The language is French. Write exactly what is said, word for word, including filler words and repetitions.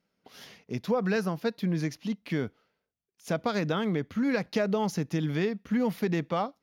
Et toi, Blaise, en fait, tu nous expliques que ça paraît dingue, mais plus la cadence est élevée, plus on fait des pas,